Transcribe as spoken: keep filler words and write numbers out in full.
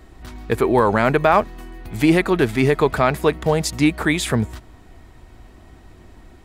If it were a roundabout, vehicle-to-vehicle conflict points decrease from